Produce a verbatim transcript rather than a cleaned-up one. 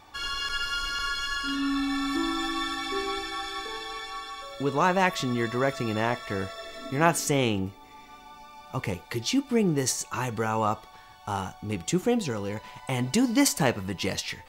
With live action, you're directing an actor. You're not saying, okay, could you bring this eyebrow up uh, maybe two frames earlier and do this type of a gesture?